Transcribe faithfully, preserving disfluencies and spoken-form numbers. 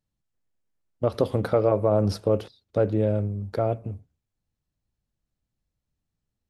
Mach doch einen Karawanenspot bei dir im Garten.